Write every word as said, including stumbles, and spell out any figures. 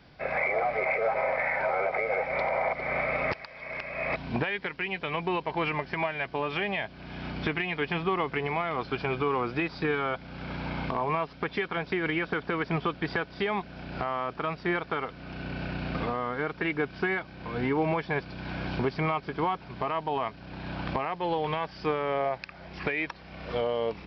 Да, Виктор, принято, но было, похоже, максимальное положение. Все принято, очень здорово, принимаю вас, очень здорово. Здесь э, у нас ПЧ трансивер и эс эф тэ восемьсот пятьдесят семь, э, трансвертер э, эр три джи си, его мощность восемнадцать ватт, парабола. Парабола у нас э, стоит... Э,